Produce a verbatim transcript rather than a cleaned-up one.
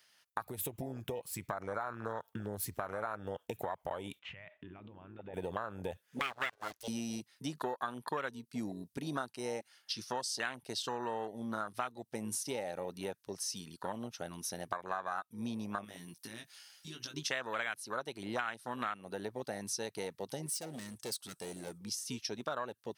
A questo punto si parleranno, non si parleranno, e qua poi c'è la domanda delle domande. Ma guarda, ti dico ancora di più, prima che ci fosse anche solo un vago pensiero di Apple Silicon, cioè non se ne parlava minimamente, io già dicevo, ragazzi, guardate che gli iPhone hanno delle potenze che potenzialmente, scusate il bisticcio di parole, pot-